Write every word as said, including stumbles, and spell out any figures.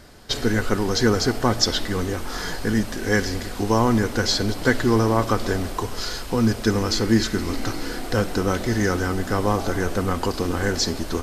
Esperiakadulla siellä se patsaskin on ja eli Helsinki-kuva on ja tässä nyt näkyy oleva akateemikko onnittelemassa viisikymmentä vuotta täyttävää kirjailijaa Mika Waltaria tämän kotona Helsinki